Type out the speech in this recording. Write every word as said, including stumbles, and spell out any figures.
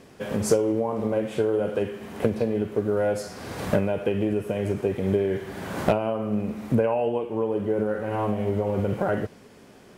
And so we wanted to make sure that they continue to progress and that they do the things that they can do. Um, they all look really good right now. I mean, we've only been practicing